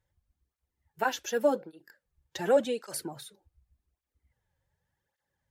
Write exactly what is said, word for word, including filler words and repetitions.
Wasz przewodnik, czarodziej kosmosu.